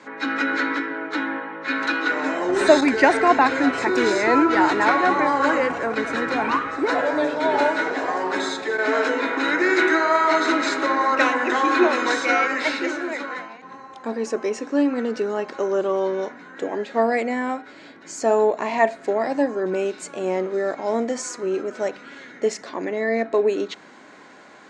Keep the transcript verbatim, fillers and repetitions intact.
So we just got back from checking in. Yeah, now we got our luggage over to the dorm. Okay, so basically I'm gonna do like a little dorm tour right now. So I had four other roommates and we were all in this suite with like this common area, but we each